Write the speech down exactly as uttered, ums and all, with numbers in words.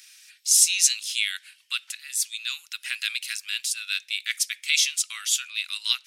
season here, but as we know, the pandemic has meant that the expectations are certainly a lot